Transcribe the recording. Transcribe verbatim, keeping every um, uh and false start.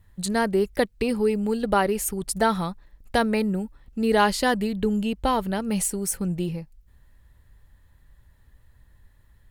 ਜਦੋਂ ਮੈਂ ਉਨ੍ਹਾਂ ਦੇ ਘਟੇ ਹੋਏ ਮੁੱਲ ਬਾਰੇ ਸੋਚਦਾ ਹਾਂ ਤਾਂ ਮੈਨੂੰ ਨਿਰਾਸ਼ਾ ਦੀ ਡੂੰਘੀ ਭਾਵਨਾ ਮਹਿਸੂਸ ਹੁੰਦੀ ਹੈ।